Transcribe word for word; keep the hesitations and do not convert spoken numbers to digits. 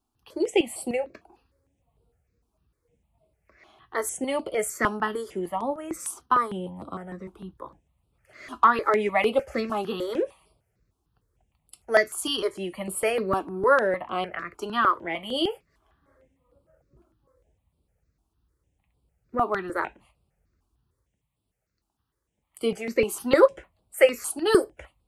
Can you say snoop? A snoop is somebody who's always spying on other people. All right, are you ready to play my game? Let's see if you can say what word I'm acting out. Ready? What word is that? Did you say snoop? Say snoop.